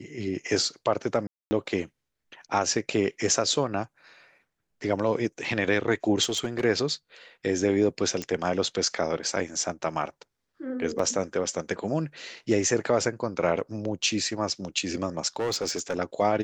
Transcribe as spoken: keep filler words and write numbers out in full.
y es parte también de lo que hace que esa zona, digámoslo, genere recursos o ingresos, es debido pues al tema de los pescadores ahí en Santa Marta, que es bastante, bastante común. Y ahí cerca vas a encontrar muchísimas, muchísimas más cosas. Está el acuario,